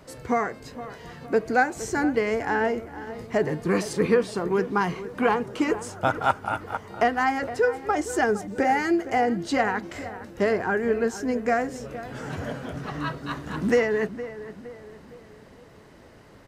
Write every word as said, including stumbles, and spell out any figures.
part. But last Sunday, I had a dress rehearsal with my grandkids, and I had two of my sons, Ben and Jack. Hey, are you listening, guys? They're